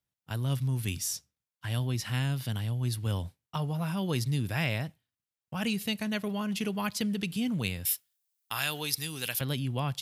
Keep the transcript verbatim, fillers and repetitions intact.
I love movies. I always have and I always will. Oh, well, I always knew that. Why do you think I never wanted you to watch them to begin with? I always knew that if I let you watch